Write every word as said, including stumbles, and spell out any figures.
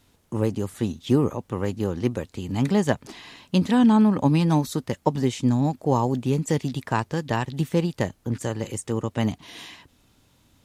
Radio Free Europe, Radio Liberty în engleză, intră în anul o mie nouă sute optzeci și nouă cu o audiență ridicată, dar diferită în țările est-europene.